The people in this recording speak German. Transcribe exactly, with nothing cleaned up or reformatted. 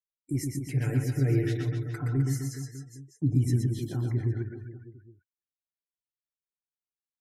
ist die kreisfreie Stadt Callis in diesem nicht angehört.